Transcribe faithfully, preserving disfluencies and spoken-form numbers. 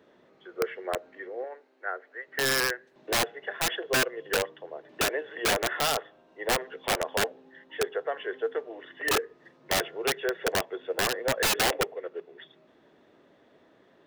چیزاش اومد بیرون نزدیک نزدیک هشت هزار میلیارد تومان، یعنی زیانه هست. اینم خب شرکت هم شرکت بورسیه، مجبوره که سه ماه به سه ماه اینا اعلام بکنه به بورس.